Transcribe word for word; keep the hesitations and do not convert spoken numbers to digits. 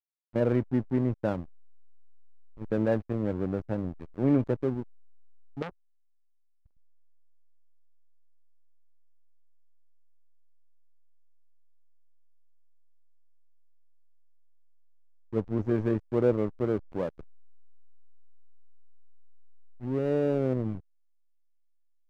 Merry Pippin y Sam. Intenta el Señor de los Anillos. Uy, nunca te gustó. ¿No? Yo puse seis por error, pero es cuatro. Bien.